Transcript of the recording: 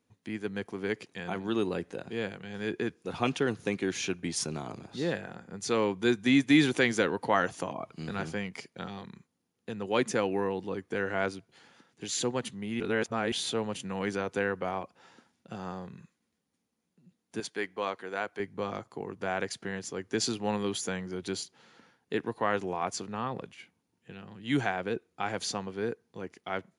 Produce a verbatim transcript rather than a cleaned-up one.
be the Miklavik. And I really like that. Yeah, man. It, it the hunter and thinker should be synonymous. Yeah, and so th- these these are things that require thought, mm-hmm. and I think um, in the whitetail world, like there has there's so much media, there's not so much noise out there about um, this big buck or that big buck or that experience. Like this is one of those things that just it requires lots of knowledge. You know, you have it. I have some of it. Like I